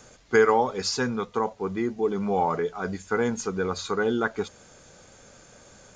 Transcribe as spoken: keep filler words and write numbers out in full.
però essendo troppo debole muore, a differenza della sorella che